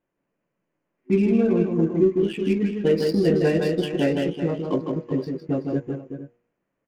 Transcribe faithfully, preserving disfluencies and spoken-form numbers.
Filme und Computerspiele fressen den meisten Speicherplatz auf der Festplatte.